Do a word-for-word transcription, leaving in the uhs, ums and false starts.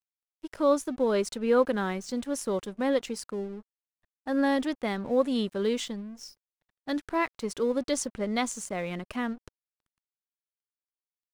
He caused the boys to be organized into a sort of military school, and learned with them all the evolutions, and practiced all the discipline necessary in a camp.